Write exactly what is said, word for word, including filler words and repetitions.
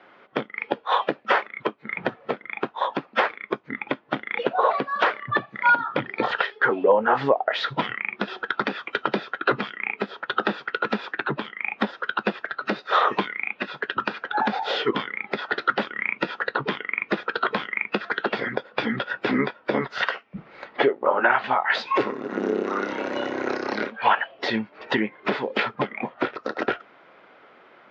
Coronavirus. Coronavirus. One, two, three, four.